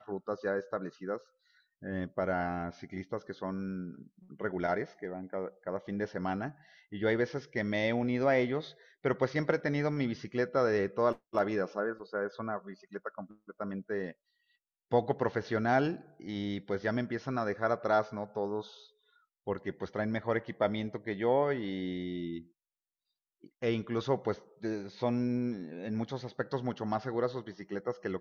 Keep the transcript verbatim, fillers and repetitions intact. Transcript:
rutas ya establecidas eh, para ciclistas que son regulares, que van cada, cada fin de semana, y yo hay veces que me he unido a ellos, pero pues siempre he tenido mi bicicleta de toda la vida, ¿sabes? O sea, es una bicicleta completamente poco profesional y pues ya me empiezan a dejar atrás, ¿no? Todos, porque pues traen mejor equipamiento que yo y e incluso pues son en muchos aspectos mucho más seguras sus bicicletas que lo